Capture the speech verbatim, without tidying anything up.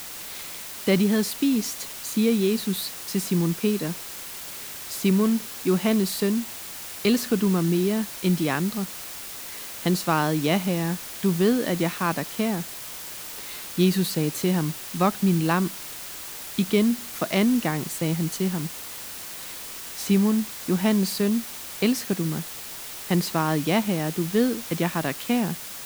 Da de havde spist, siger Jesus til Simon Peter: Simon, Johannes søn, elsker du mig mere end de andre? Han svarede: Ja, Herre, du ved, at jeg har dig kær. Jesus sagde til ham: Vogt min lam. Igen for anden gang sagde han til ham: Simon, Johannes søn, elsker du mig? Han svarede: Ja, Herre, du ved, at jeg har dig kær.